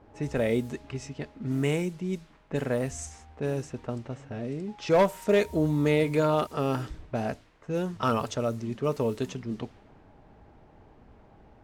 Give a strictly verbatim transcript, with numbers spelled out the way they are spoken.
Sei trade che si chiama Medidrest settantasei. Ci offre un mega uh, bet. Ah no, ce l'ha addirittura tolto e ci ha aggiunto